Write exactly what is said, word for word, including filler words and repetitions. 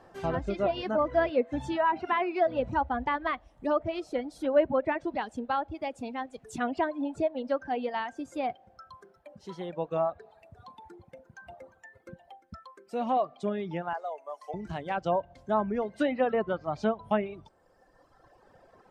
好，谢谢叶博哥，演出七月二十八日热烈票房大卖，然后可以选取微博专属表情包贴在墙上墙上进行签名就可以了，谢谢。谢谢叶博哥。最后，终于迎来了我们红毯压轴，让我们用最热烈的掌声欢迎